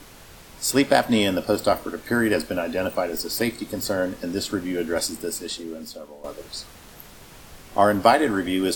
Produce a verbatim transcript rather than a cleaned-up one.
Sleep apnea in the postoperative period has been identified as a safety concern, and this review addresses this issue and several others. Our invited review is